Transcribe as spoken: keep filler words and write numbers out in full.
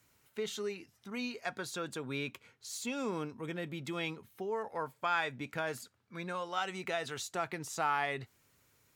officially three episodes a week. Soon, we're going to be doing four or five because we know a lot of you guys are stuck inside